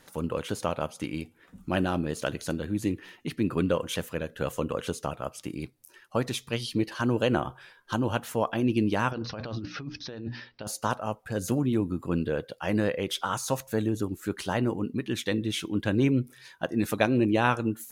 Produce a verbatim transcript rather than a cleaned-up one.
von deutsche startups punkt de. Mein Name ist Alexander Hüsing, ich bin Gründer und Chefredakteur von deutsche startups punkt de. Heute spreche ich mit Hanno Renner. Hanno hat vor einigen Jahren, zweitausendfünfzehn, das Startup Personio gegründet, eine H R-Softwarelösung für kleine und mittelständische Unternehmen, hat in den vergangenen Jahren